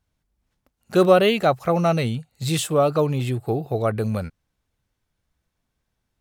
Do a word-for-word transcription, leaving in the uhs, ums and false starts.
गोबारै गाबख्रावनानै जिसुआ गावनि जिउखौ हगारदोंमोन।